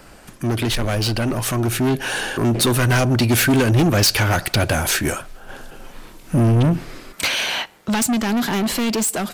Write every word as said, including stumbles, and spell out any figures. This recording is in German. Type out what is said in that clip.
möglicherweise dann auch von Gefühl. Und insofern haben die Gefühle einen Hinweischarakter dafür. Mhm. Was mir da noch einfällt, ist auch